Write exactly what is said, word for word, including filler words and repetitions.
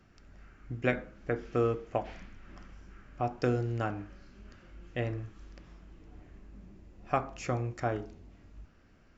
Black Pepper Pork Butter Naan and Har Cheong Gai